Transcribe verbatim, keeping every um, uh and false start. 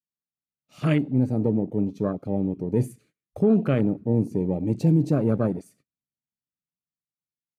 はい、皆さんどうもこんにちは、川本です。今回の音声はめちゃめちゃやばいです。